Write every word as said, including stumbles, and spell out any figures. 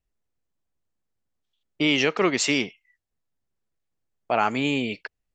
Y yo creo que sí. Para mí.